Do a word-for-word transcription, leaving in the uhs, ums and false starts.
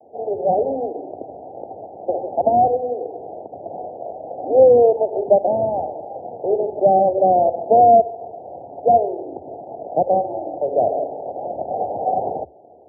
वही तो हमारी ये मुसीबत इनका बहुत जल्द खत्म हो जाए।